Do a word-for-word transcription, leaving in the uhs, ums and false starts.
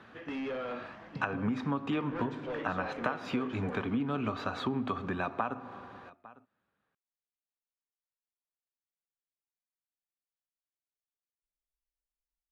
Al mismo tiempo, Anastasio intervino en los asuntos de la parte